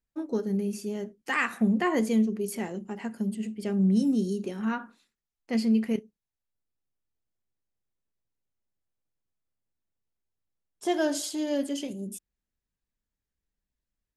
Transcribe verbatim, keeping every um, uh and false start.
中国的那些大宏大的建筑比起来的话，它可能就是比较迷你一点哈。但是你可以，这个是就是以